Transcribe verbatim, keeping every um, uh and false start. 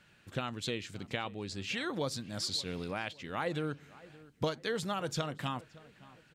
conversation for the Cowboys this year. Wasn't necessarily last year either, but there's not a ton of confidence